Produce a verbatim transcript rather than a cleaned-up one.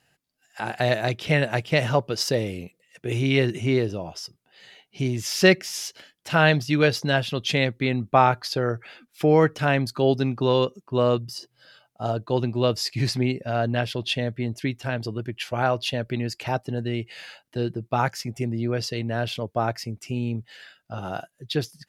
I, I can't I can't help but say, but he is he is awesome. He's six times U S national champion boxer, four times Golden Glo- Gloves, uh, Golden Gloves, excuse me, uh, national champion, three times Olympic trial champion. He was captain of the the the boxing team, the U S A national boxing team. Uh, just